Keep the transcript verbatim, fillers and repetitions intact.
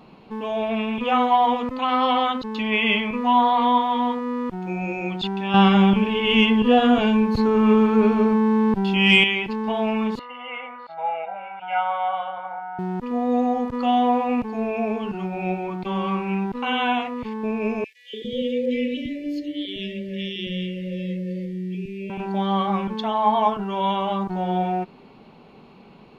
荣耀大君王，主权力仁慈，举同心颂扬，主亘古如盾牌，无以起，光照若光。